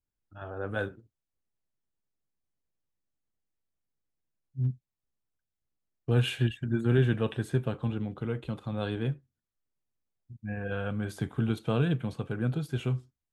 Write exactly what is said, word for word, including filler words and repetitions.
Ah, vabbè. Ouais, je suis, je suis désolé, je vais devoir te laisser. Par contre, j'ai mon coloc qui est en train d'arriver. Mais, euh, mais c'était cool de se parler et puis on se rappelle bientôt, c'était chaud.